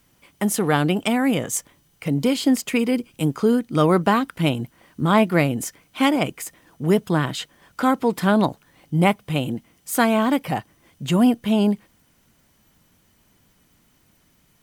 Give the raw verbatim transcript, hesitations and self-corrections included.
and surrounding areas. Conditions treated include lower back pain, migraines, headaches, whiplash, carpal tunnel, neck pain, sciatica, joint pain,